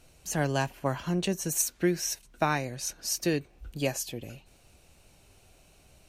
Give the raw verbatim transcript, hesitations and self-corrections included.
are left where hundreds of spruce fires stood yesterday.